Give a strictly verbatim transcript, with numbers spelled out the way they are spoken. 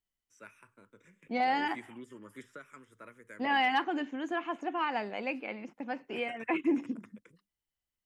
صحة. يعني لو في انا فلوس ومفيش صحة مش هتعرفي لا، تعملي. يعني اخد الفلوس اروح اصرفها على العلاج، يعني استفدت ايه يعني؟